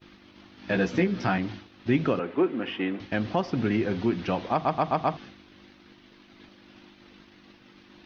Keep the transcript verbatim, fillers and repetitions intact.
At the same time, they got a good machine and possibly a good job up, up, up, up.